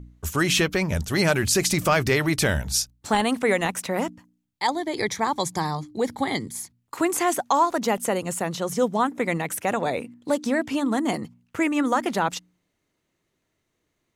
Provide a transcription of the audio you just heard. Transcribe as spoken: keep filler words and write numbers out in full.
for free shipping and three sixty-five day returns. Planning for your next trip? Elevate your travel style with Quince. Quince has all the jet-setting essentials you'll want for your next getaway, like European linen, premium luggage options.